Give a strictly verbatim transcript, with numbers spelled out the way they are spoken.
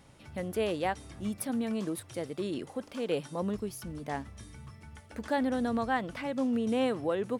현재 약 이천 명의 노숙자들이 호텔에 머물고 있습니다. 북한으로 넘어간 탈북민의 월북